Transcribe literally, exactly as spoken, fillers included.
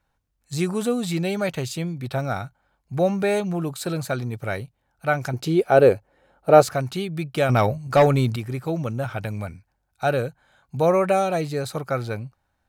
जिगुजौ जिनै मायथाइसिम बिथाङा बम्बे मुलुगसोलोंसालिनिफ्राय रांखान्थि आरो राजखान्थि बिगियानआव गावनि डिग्रीखौ मोननो हादोंमोन आरो बड़ौदा रायजो सरकारजों